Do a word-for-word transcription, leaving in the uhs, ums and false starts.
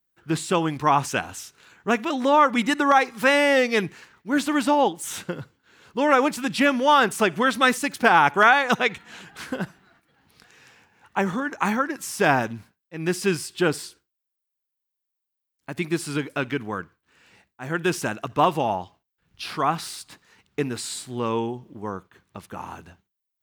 the sowing process. We're like, but Lord, we did the right thing, and where's the results? Lord, I went to the gym once, like, where's my six pack, right? Like, I heard I heard it said, and this is just, I think this is a, a good word. I heard this said, above all, trust in the slow work of God.